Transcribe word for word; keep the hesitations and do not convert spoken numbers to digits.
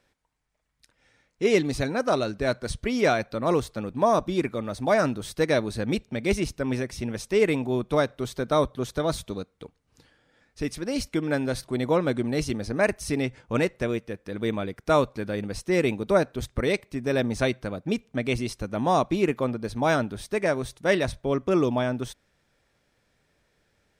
Eelmisel nädalal teatas PRIA, et on alustanud maapiirkonnas majandustegevuse mitmekesistamiseks investeeringu toetuste taotluste vastuvõttu. seitsmeteistkümnendast kuni kolmekümne esimese märtsini on ettevõtjatel võimalik taotleda investeeringu toetust projektidele, mis aitavad mitmekesistada maapiirkondades majandustegevust väljaspool põllumajandust.